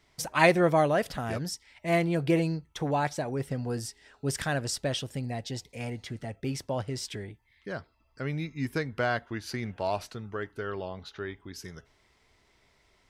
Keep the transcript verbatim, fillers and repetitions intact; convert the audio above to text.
either of our lifetimes. Yep. And, you know, getting to watch that with him was, was kind of a special thing that just added to it, that baseball history. Yeah. I mean, you, you think back, we've seen Boston break their long streak. We've seen the